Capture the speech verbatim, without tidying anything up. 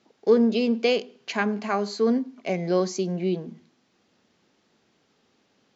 Oon Jin Teik Cham Tao Soon and Loh Sin Yun